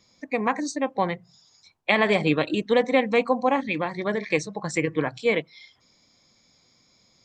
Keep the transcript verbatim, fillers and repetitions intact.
que más queso se le pone es a la de arriba. Y tú le tiras el bacon por arriba, arriba del queso, porque así que tú la quieres.